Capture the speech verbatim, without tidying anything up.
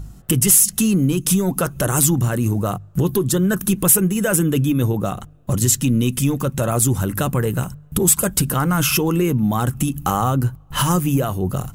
कि जिसकी नेकियों का तराजू भारी होगा वो तो जन्नत की पसंदीदा जिंदगी में होगा, और जिसकी नेकियों का तराजू हल्का पड़ेगा तो उसका ठिकाना शोले मारती आग हाविया होगा।